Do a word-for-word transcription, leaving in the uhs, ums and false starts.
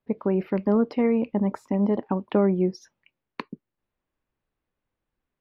typically for military and extended outdoor use.